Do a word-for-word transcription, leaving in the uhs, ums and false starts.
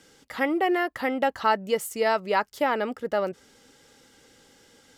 खण्डन खण्ड खाद्यस्य व्याख्यानं कृतवन्तः।